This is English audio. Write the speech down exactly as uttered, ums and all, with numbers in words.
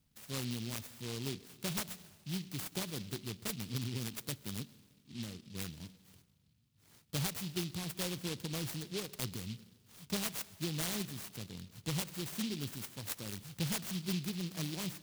throwing your life for a loop. Perhaps you've discovered that you're pregnant when you weren't expecting it. No, we're not. Perhaps you've been passed over for a promotion at work again. Perhaps your marriage is struggling. Perhaps your singleness is frustrating. Perhaps you've been given a life